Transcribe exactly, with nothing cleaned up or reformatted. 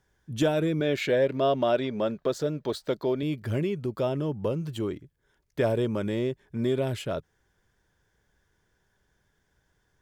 જ્યારે મેં શહેરમાં મારી મનપસંદ પુસ્તકોની ઘણી દુકાનો બંધ જોઈ, ત્યારે મને નિરાશા